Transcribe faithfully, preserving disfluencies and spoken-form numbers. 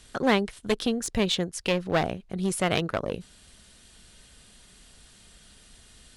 At length the king's patience gave way, and he said angrily,